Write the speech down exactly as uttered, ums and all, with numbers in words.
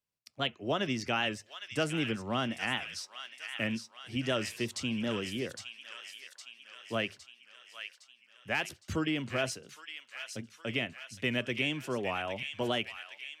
like one of these guys doesn't even run ads, and he does fifteen mil a year. Like, that's pretty impressive. Like, again, been at the game for a while, but like